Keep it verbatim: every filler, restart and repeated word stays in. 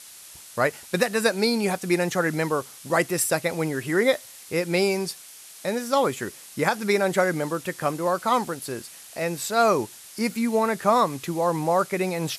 right? But that doesn't mean you have to be an Uncharted member right this second when you're hearing it. It means, and this is always true, you have to be an Uncharted member to come to our conferences. And so, if you want to come to our marketing and